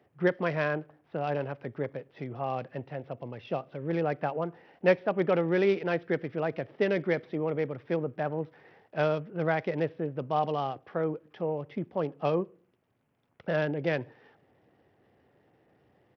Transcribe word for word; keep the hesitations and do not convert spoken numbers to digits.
grip my hand so I don't have to grip it too hard and tense up on my shot. So I really like that one. Next up, we've got a really nice grip, if you like, a thinner grip, so you want to be able to feel the bevels of the racket, and this is the Babolat Pro Tour two point oh. And again,